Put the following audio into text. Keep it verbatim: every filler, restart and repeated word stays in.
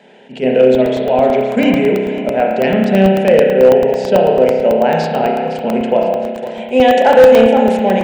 Begin Ozark's larger preview of how downtown Fayetteville will celebrate the last night of twenty twelve. And other things on this morning.